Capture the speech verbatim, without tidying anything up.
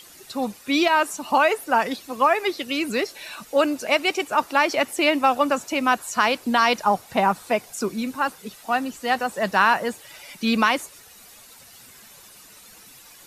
Tobias Häusler. Ich freue mich riesig und er wird jetzt auch gleich erzählen, warum das Thema Zeitneid auch perfekt zu ihm passt. Ich freue mich sehr, dass er da ist. Die meisten